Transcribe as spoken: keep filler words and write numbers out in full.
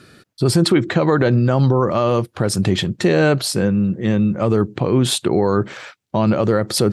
So since we've covered a number of presentation tips and in other posts or on other episodes